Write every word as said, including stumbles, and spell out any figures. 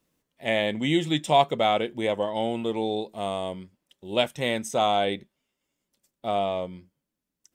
And we usually talk about it. We have our own little um, left-hand side um,